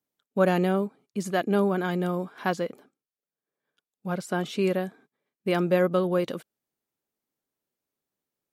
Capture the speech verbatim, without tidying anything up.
What I know is that no one I know has it. Warsan Shire, the unbearable weight of